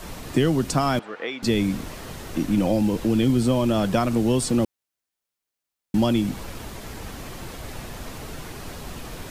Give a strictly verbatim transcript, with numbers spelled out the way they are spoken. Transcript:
there were times where A J, you know, almost, when it was on uh, Donovan Wilson or Money